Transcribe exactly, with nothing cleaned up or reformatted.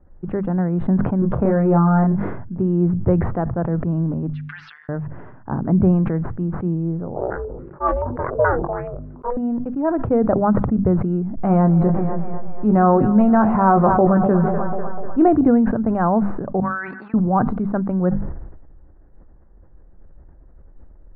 future generations can carry on these big steps that are being made to preserve um, endangered species. Or I mean, if you have a kid that wants to be busy and, you know, you may not have a whole bunch of, you may be doing something else, or you want to do something with